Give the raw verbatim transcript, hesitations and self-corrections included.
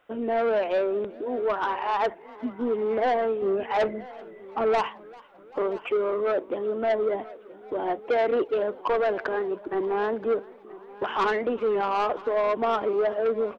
magaceedu waa Cabdilaahi Cabdi Allah oo jooga degmada waa tari ee gobolka Banaadir waxaan dhigayaa Soomaaliya